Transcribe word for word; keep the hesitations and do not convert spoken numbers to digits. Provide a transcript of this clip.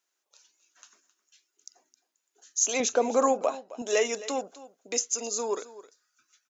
слишком грубо для youtube без цензуры